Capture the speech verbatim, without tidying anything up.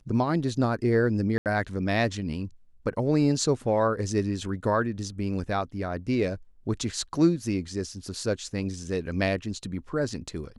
The mind does not err in the mere act of imagining, but only insofar as it is regarded as being without the idea, which excludes the existence of such things as it imagines to be present to it.